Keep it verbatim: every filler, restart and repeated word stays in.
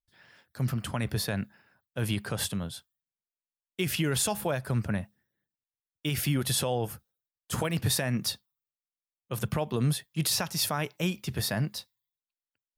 come from twenty percent of your customers. If you're a software company, if you were to solve twenty percent of the problems, you'd satisfy eighty percent